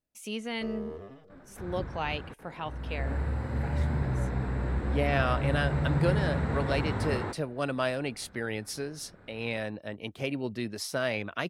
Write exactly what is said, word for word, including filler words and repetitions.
seasons look like for healthcare professionals? Yeah, and I, I'm gonna relate it to to one of my own experiences, and, and and Katie will do the same. I